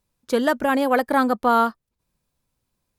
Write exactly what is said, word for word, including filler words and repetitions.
செல்லப்பிராணிய வளக்கறாங்கப்பா.